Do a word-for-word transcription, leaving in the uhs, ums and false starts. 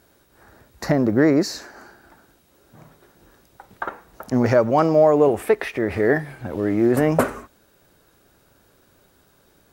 ten degrees. And we have one more little fixture here that we're using.